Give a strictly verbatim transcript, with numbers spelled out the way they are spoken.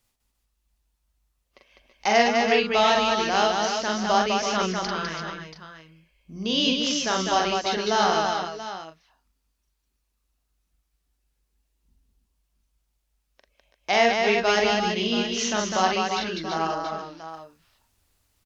Everybody loves somebody sometime, needs somebody to love. Everybody needs somebody to love.